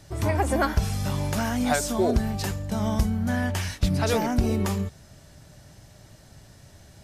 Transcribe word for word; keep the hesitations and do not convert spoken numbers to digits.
세 가지나? 밝고 차려기